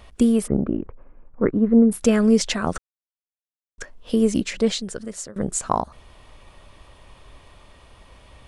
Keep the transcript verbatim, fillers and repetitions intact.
These, indeed, were even in Stanley's childhood hazy traditions of the servants' hall.